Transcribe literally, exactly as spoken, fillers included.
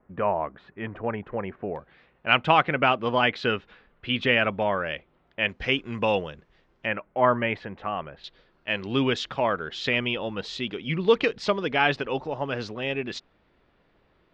dogs in twenty twenty-four. And I'm talking about the likes of P J Adebawore and Peyton Bowen and R. Mason Thomas and Lewis Carter, Sammy Omosigho. You look at some of the guys that Oklahoma has landed as